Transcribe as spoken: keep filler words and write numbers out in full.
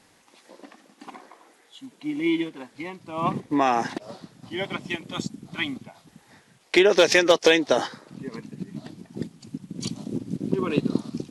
Es un kilillo trescientos. Más. Kilo trescientos treinta. Kilo trescientos treinta. Sí. Muy bonito.